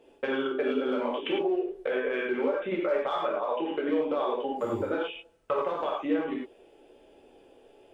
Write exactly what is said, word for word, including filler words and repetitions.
اللي مطلوبه دلوقتي يبقى يتعمل على طول في اليوم ده على طول، ما نستناش ثلاث اربع ايام